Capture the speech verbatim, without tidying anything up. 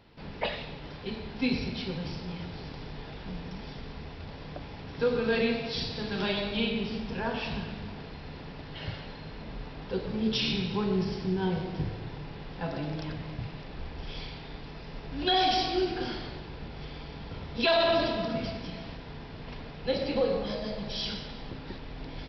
И тысячи во сне. Кто говорит, что на войне не страшно, тот ничего не знает о войне. Знаешь, Юлька, я против грусти, но сегодня она не в счет.